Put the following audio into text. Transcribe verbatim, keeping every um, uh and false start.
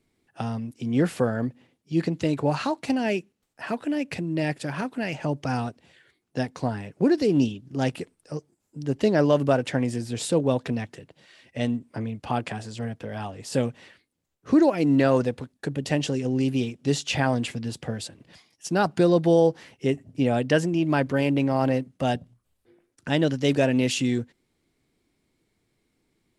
um, in your firm, you can think, well, how can I, how can I connect or how can I help out that client? What do they need? Like uh, the thing I love about attorneys is they're so well connected, and I mean, podcast is right up their alley. So who do I know that p- could potentially alleviate this challenge for this person? It's not billable. It, you know, it doesn't need my branding on it, but I know that they've got an issue